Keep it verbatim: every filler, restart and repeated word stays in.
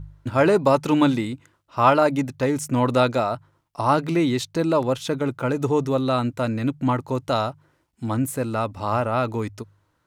ಹಳೆ ಬಾತ್ರೂಮಲ್ಲಿ ಹಾಳಾಗಿದ್ ಟೈಲ್ಸ್ ನೋಡ್ದಾಗ ಆಗ್ಲೇ ಎಷ್ಟೆಲ್ಲ ವರ್ಷಗಳ್ ಕಳೆದ್ಹೋದ್ವಲ ಅಂತ ನೆನ್ಪ್ ಮಾಡ್ಕೋತಾ ಮನ್ಸೆಲ್ಲ ಭಾರ ಆಗೋಯ್ತು.